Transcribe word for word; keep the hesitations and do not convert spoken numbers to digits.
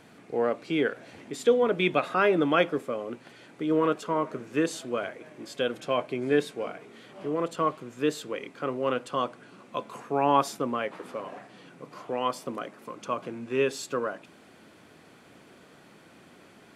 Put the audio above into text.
or up here. You still want to be behind the microphone, but you want to talk this way instead of talking this way. You want to talk this way. You kind of want to talk across the microphone. Across the microphone. Talk in this direction.